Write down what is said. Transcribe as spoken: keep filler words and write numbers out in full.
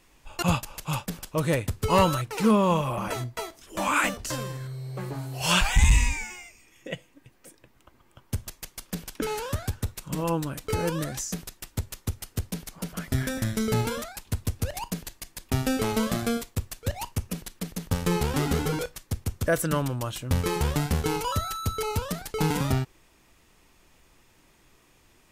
Oh, oh, okay. Oh my god. What? What? Oh my goodness. Oh my goodness. That's a normal mushroom.